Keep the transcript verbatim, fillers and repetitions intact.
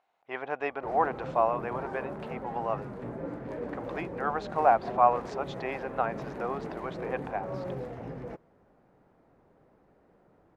Even had they been ordered to follow, they would have been incapable of it. Complete nervous collapse followed such days and nights as those through which they had passed.